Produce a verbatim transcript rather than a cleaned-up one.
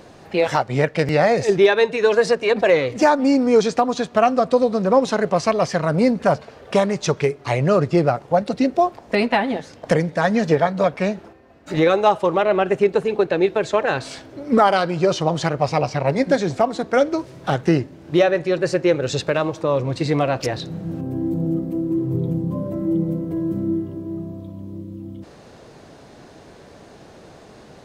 Javier, ¿qué día es? El día veintidós de septiembre. Ya mismo os estamos esperando a todos, donde vamos a repasar las herramientas que han hecho que Aenor lleva, ¿cuánto tiempo? treinta años. ¿treinta años llegando a qué? Llegando a formar a más de ciento cincuenta mil personas. Maravilloso, vamos a repasar las herramientas y os estamos esperando a ti. Día veintidós de septiembre, os esperamos todos. Muchísimas gracias.